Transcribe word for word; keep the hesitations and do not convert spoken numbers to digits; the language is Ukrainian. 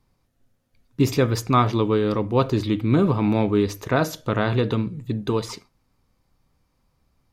Після виснажливої роботи з людьми вгамовує стрес переглядом відосів.